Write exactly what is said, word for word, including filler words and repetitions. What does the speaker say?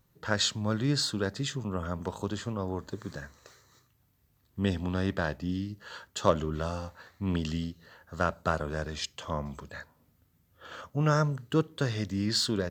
پشمالوی صورتیشون رو هم با خودشون آورده بودند. مهمونای بعدی تالولا، میلی و برادرش تام بودن. اونا هم دو تا هدیه صورتی